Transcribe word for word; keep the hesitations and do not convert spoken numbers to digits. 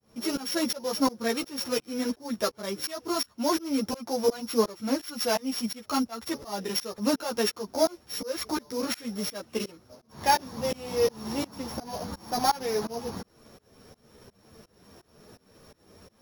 Идти на сайте областного правительства и Минкульта. Пройти опрос можно не только у волонтеров, но и в социальной сети ВКонтакте по адресу вэ ка точка ком слэш культура шестьдесят три. Каждый житель Самары может